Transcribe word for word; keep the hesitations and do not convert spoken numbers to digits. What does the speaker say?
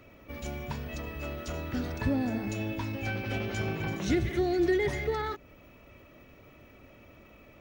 Par toi, je fonde l'espoir.